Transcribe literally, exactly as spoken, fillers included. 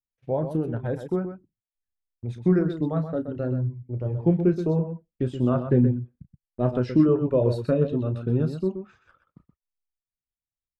Sport so in der Highschool. Das Coole ist, du machst halt mit deinem, mit deinen Kumpels so, gehst du nach dem, nach der Schule rüber aufs Feld und dann trainierst du.